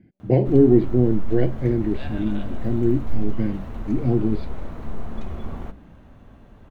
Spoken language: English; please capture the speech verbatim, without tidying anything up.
Butler was born Brett Anderson in Montgomery, Alabama, the eldest